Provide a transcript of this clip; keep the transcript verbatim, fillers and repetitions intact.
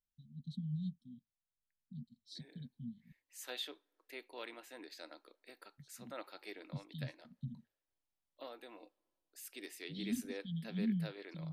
私もナイキなんかしっくりこない、ね、最初抵抗ありませんでした？なんかえかそんなのかけるのみたいな。あでも好きですよ、イギリスで食べる食べるのは。